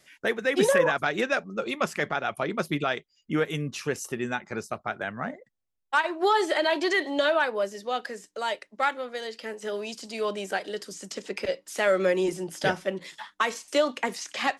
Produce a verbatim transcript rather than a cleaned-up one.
They would they would you say that about you. That you must go back that far. You must be like you were interested in that kind of stuff back then, right? I was, and I didn't know I was as well, because like Bradwell Village, Kents Hill, we used to do all these like little certificate ceremonies and stuff, yeah. and I still I've kept